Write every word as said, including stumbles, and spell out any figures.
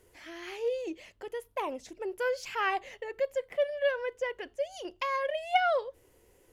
ใช่ก็จะแต่งชุดเป็นเจ้าชายแล้วก็จะขึ้นเรือมาเจอกับเจ้าหญิงแอเรียล